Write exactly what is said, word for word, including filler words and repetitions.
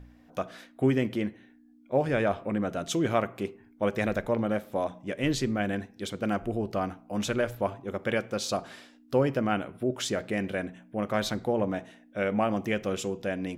Mutta kuitenkin ohjaaja on nimeltään Tsui Harkki, valittiin häneltä kolme leffaa, ja ensimmäinen, jos me tänään puhutaan, on se leffa, joka periaatteessa toi tämän Wuxia-genren vuonna kahdeksankymmentäkolme maailman tietoisuuteen niin